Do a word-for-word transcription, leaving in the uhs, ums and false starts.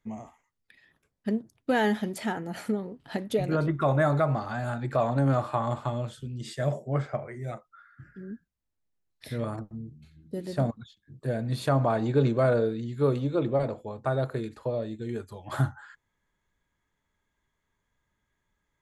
嘛？很不然很惨的那种很卷的。对啊，你搞那样干嘛呀？你搞那样好像好像是你嫌活少一样，嗯，对吧？对对对。像对啊，你想把一个礼拜的一个一个礼拜的活，大家可以拖到一个月做嘛？